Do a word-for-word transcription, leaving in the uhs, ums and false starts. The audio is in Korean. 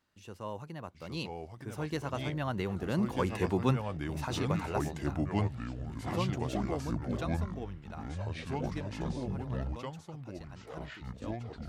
주셔서 확인해 봤더니 그 설계사가 설명한 내용들은 거의 대부분 사실과 달랐습니다. 우선 종신보험은 보장성 보험입니다. 우선 중개보험을 활용하는 건 적합하지 않다는 뜻이죠.